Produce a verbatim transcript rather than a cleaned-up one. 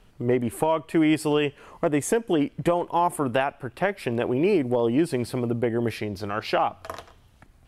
maybe fog too easily, or they simply don't offer that protection that we need while using some of the bigger machines in our shop.